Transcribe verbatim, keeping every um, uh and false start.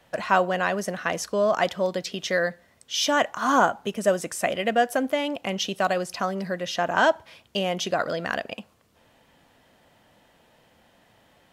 how when I was in high school, I told a teacher, shut up, because I was excited about something and she thought I was telling her to shut up and she got really mad at me.